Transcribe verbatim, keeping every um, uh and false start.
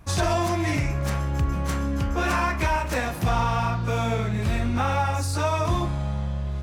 So neat, but I got that fire burning in my soul.